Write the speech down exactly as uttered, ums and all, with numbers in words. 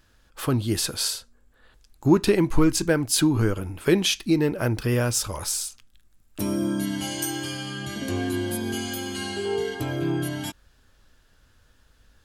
von Jesus. Gute Impulse beim Zuhören wünscht Ihnen Andreas Ross.